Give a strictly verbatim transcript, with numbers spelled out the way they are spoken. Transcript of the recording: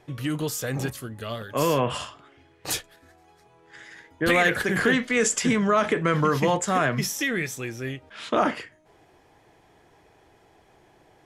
Bugle sends its regards. Oh. You're Peter. Like the creepiest Team Rocket member of all time. Seriously, Z. Fuck.